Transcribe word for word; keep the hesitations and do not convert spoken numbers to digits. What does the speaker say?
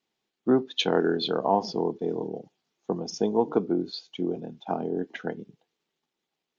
Group charters are also available, from a single caboose to an entire train.